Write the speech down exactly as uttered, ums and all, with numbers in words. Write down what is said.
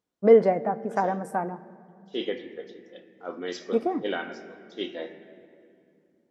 मिल जाए ताकि सारा मसाला। ठीक है, ठीक है, ठीक है। अब मैं इसको हिलाना शुरू ठीक है।